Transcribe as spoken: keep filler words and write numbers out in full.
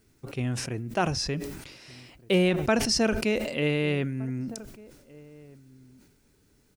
que enfrentarse, eh, parece ser que... Eh,